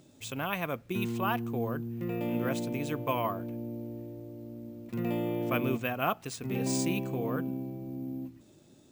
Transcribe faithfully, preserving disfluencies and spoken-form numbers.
So now I have a B flat chord, and the rest of these are barred. If I move that up, this would be a C chord.